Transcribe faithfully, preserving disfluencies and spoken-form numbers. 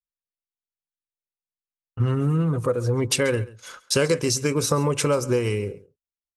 Mm, me parece muy chévere. O sea que a ti sí te gustan mucho las de